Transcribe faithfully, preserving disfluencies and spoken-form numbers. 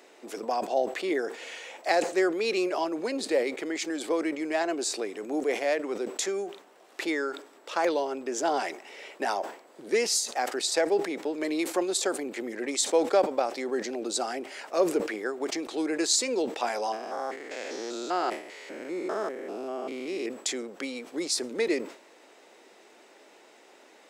For the Bob Hall Pier. At their meeting on Wednesday, commissioners voted unanimously to move ahead with a two-pier pylon design. Now, this after several people, many from the surfing community, spoke up about the original design of the pier, which included a single pylon to be resubmitted